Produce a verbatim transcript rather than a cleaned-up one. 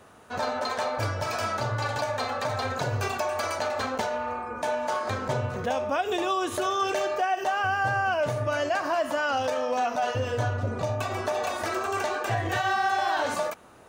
د بنگلو سور تلاس بل هزار وهل